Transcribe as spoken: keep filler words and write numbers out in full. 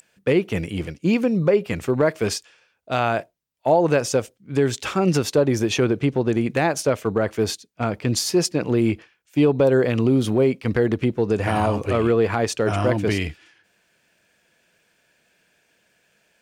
bacon, even, even bacon for breakfast. Uh, all of that stuff. There's tons of studies that show that people that eat that stuff for breakfast uh, consistently feel better and lose weight compared to people that have a really high starch I'll breakfast. Be.